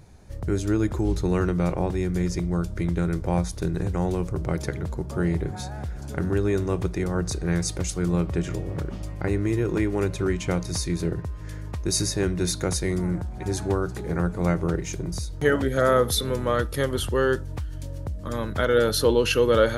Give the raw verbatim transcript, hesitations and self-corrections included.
It was really cool to learn about all the amazing work being done in Boston and all over by technical creatives. I'm really in love with the arts, and I especially love digital art. I immediately wanted to reach out to Caesar. This is him discussing his work and our collaborations. Here we have some of my canvas work um, at a solo show that I